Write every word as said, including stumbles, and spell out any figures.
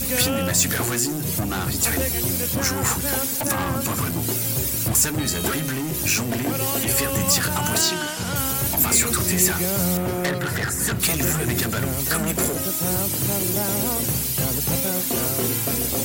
Filmer ma super voisine, on a un rituel. On joue au foot. Enfin, pas vraiment. On s'amuse à dribbler, jongler et faire des tirs impossibles. Enfin, surtout Tessa. Elle peut faire ce qu'elle veut avec un ballon, comme les pros.